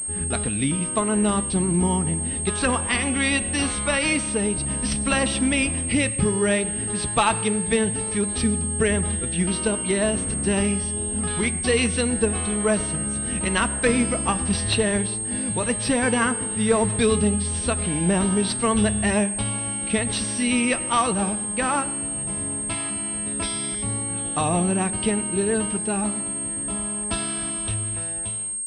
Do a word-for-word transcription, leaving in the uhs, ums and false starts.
Like a leaf on an autumn morning, get so angry at this space age, this flesh meat hit parade, this bargain bin filled to the brim of used up yesterdays, weekdays and the fluorescence in our favorite office chairs, while they tear down the old buildings, sucking memories from the air. Can't you see all I've got, all that I can't live without?